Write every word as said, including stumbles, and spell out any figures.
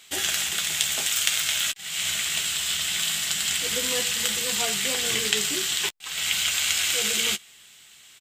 हल्दी